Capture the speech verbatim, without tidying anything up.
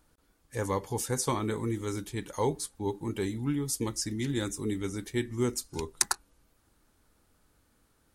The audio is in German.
Er war Professor an der Universität Augsburg und der Julius-Maximilians-Universität Würzburg.